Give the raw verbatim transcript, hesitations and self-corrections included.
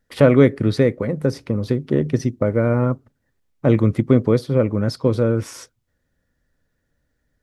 algo de cruce de cuentas y que no sé qué, que si paga algún tipo de impuestos o algunas cosas.